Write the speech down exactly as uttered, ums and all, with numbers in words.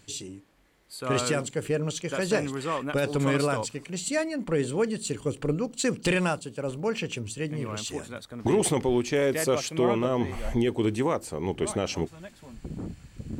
христианско-фермерских хозяйств. Поэтому ирландский крестьянин производит сельхозпродукции в тринадцать раз больше, чем средний россиянин. Грустно получается, что нам некуда деваться, ну, то есть нашему...